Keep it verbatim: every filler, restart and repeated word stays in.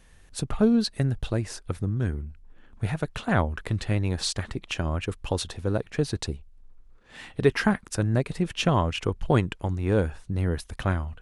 Suppose in the place of the moon we have a cloud containing a static charge of positive electricity. It attracts a negative charge to a point on the Earth nearest the cloud.